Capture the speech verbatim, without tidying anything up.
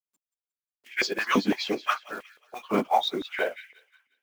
Il fait ses débuts en sélection contre la France au titulaire.